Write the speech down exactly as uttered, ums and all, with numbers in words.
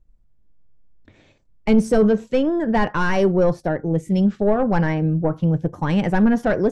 And so the thing that I will start listening for when I'm working with a client is I'm going to start listening